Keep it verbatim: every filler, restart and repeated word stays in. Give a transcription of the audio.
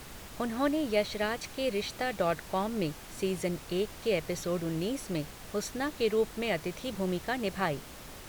उन्होंने यशराज के रिश्ता डॉट कॉम में सीज़न एक के एपिसोड उन्नीस में हुस्ना के रूप में अतिथि भूमिका निभाई।